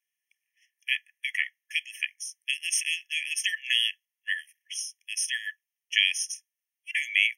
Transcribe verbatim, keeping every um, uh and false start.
Okay, couple things. Let's, uh, let's start not nervous. Let's start just, you know me,